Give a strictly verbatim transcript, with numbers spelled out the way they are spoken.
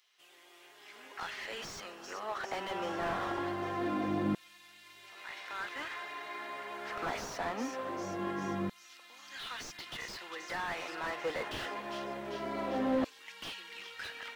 You are facing your enemy now. For my father, for my son, for all the hostages who will die in my village. I will kill you, Colonel